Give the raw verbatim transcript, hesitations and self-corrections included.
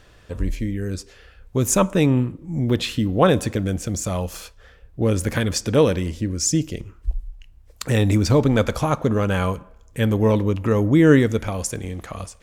every few years was something which he wanted to convince himself was the kind of stability he was seeking. And he was hoping that the clock would run out and the world would grow weary of the Palestinian cause.